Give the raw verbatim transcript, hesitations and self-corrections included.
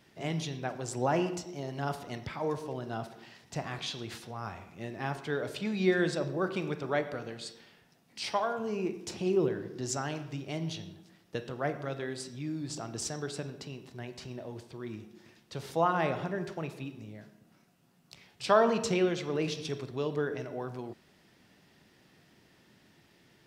engine that was light enough and powerful enough to actually fly. And after a few years of working with the Wright brothers, Charlie Taylor designed the engine that the Wright brothers used on December seventeenth, nineteen oh three, to fly one hundred twenty feet in the air. Charlie Taylor's relationship with Wilbur and Orville